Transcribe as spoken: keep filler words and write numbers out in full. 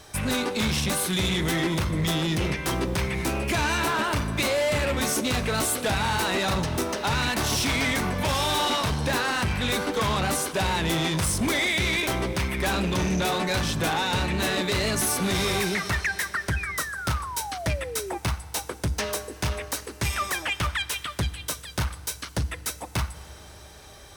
И счастливый мир, как первый снег растаял, отчего так легко расстались мы в канун долгожданной весны.